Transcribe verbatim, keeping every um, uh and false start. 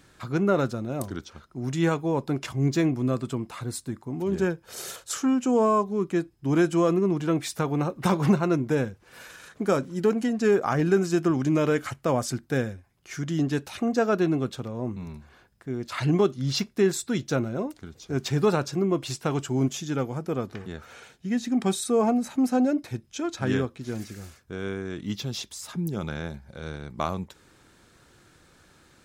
작은 나라잖아요. 그렇죠. 우리하고 어떤 경쟁 문화도 좀 다를 수도 있고, 뭐 예. 이제 술 좋아하고 이렇게 노래 좋아하는 건 우리랑 비슷하곤 하다고는 하는데, 그러니까 이런 게 이제 아일랜드 제도를 우리나라에 갔다 왔을 때 귤이 이제 탕자가 되는 것처럼 음. 그 잘못 이식될 수도 있잖아요. 그렇죠. 제도 자체는 뭐 비슷하고 좋은 취지라고 하더라도 예. 이게 지금 벌써 한 삼, 사 년 됐죠? 자유학기 제한지가. 예. 이천십삼 년에 에, 마운트